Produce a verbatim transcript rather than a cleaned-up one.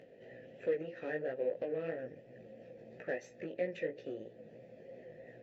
For the high-level alarm, press the Enter key.